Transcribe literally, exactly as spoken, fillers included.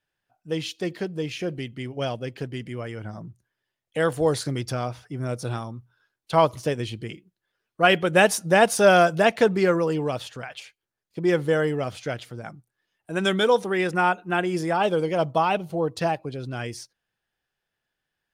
They sh they could they should beat B well, they could beat B Y U at home. Air Force is gonna be tough, even though it's at home. Tarleton State they should beat. Right? But that's that's uh that could be a really rough stretch. Could be a very rough stretch for them. And then their middle three is not not easy either. They're gonna bye before Tech, which is nice.